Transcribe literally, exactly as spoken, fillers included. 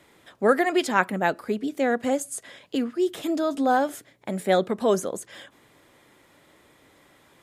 We're going to be talking about creepy therapists, a rekindled love, and failed proposals.